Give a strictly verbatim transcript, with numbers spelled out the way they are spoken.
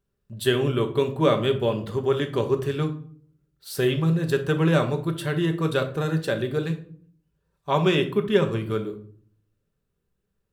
ଯେଉଁ ଲୋକଙ୍କୁ ଆମେ ବନ୍ଧୁ ବୋଲି କହୁଥିଲୁ, ସେଇମାନେ ଯେତେବେଳେ ଆମକୁ ଛାଡ଼ି ଏକ ଯାତ୍ରାରେ ଚାଲିଗଲେ, ଆମେ ଏକୁଟିଆ ହୋଇଗଲୁ।